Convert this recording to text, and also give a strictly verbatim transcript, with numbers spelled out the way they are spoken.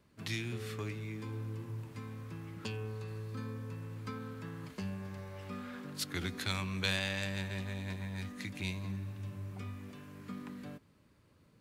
do for you. It's gonna come back again.